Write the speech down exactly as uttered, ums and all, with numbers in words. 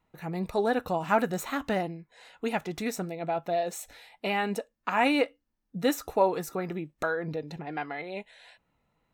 becoming political. How did this happen? We have to do something about this. And I, this quote is going to be burned into my memory.